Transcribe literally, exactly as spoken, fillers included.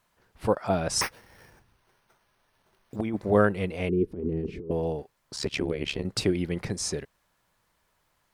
for us, we weren't in any financial situation to even consider